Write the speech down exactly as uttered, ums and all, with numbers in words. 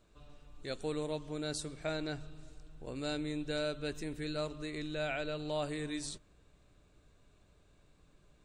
يقول ربنا سبحانه: وما من دابة في الأرض إلا على الله رزقها